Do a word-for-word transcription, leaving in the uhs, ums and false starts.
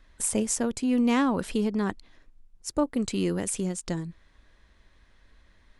say so to you now if he had not spoken to you as he has done.